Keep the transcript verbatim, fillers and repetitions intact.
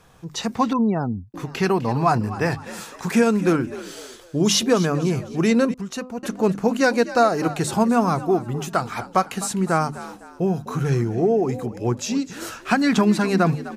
체포동의안 국회로 넘어왔는데 국회의원들 오십여 명이 우리는 불체포 특권 포기하겠다 이렇게 서명하고 민주당 압박했습니다. 오, 그래요? 이거 뭐지? 한일 정상회담